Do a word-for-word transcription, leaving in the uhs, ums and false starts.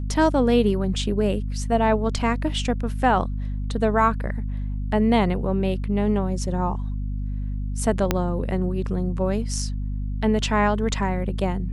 Tell the lady when she wakes that I will tack a strip of felt to the rocker, and then it will make no noise at all," said the low and wheedling voice, and the child retired again.